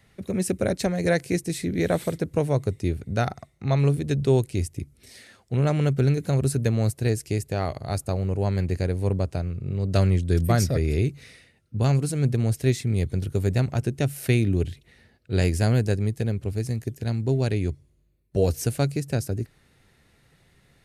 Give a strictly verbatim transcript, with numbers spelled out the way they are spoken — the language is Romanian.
Că mi se părea cea mai grea chestie și era foarte provocativ. Dar m-am lovit de două chestii. Unul la mână, pe lângă că am vrut să demonstrez chestia asta unor oameni de care vorba ta nu dau nici doi bani exact. Pe ei, bă, am vrut să-mi demonstrez și mie, pentru că vedeam atâtea failuri la examenele de admitere în profesie încât eram, bă, oare eu pot să fac chestia asta? Adică